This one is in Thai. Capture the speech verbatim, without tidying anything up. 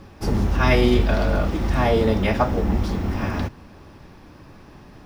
สมุนไพรพริกไทยอะไรเงี้ยครับผมขิงข่า